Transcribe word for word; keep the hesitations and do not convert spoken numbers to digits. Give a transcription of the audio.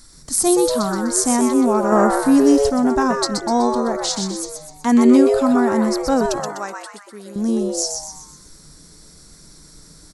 At the same time, sand and water are freely thrown about in all directions, and the newcomer and his boat are wiped with green leaves.